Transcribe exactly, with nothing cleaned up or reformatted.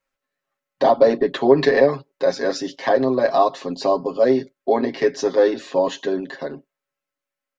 Dabei betonte er, dass er sich keinerlei Art von Zauberei ohne Ketzerei vorstellen kann.